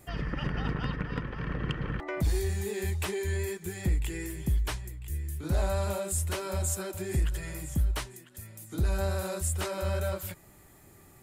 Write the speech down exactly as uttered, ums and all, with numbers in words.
دیکی دیکی لست صديقي لست رفيقي